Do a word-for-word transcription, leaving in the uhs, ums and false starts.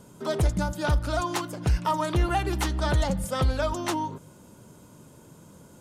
Go take off your clothes, and when you're ready to collect some loot.